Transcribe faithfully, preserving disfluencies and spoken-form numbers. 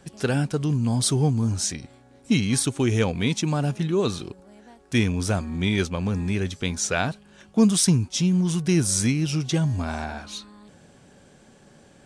trata do nosso romance. E isso foi realmente maravilhoso. Temos a mesma maneira de pensar quando sentimos o desejo de amar.